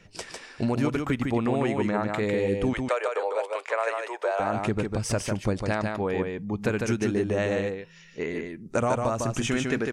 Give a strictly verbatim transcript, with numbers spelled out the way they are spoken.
Un motivo per cui tipo noi, come anche tu Vittorio, abbiamo aperto un canale YouTube anche per passarci un po' il tempo e buttare giù delle idee e roba semplicemente per